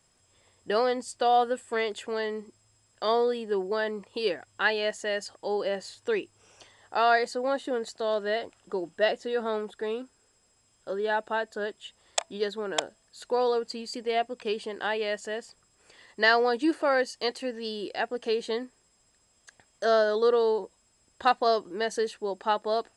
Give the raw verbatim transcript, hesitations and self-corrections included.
Don't install the French one, only the one here, I S S O S three. Alright, so once you install that, go back to your home screen of the iPod Touch. You just want to scroll over till you see the application I S S. Now, once you first enter the application, a little pop-up message will pop up